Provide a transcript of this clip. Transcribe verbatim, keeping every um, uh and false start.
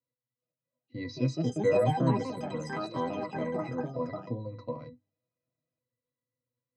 He assisted Baron Ferguson during his time as manager on the Cooling Clyde.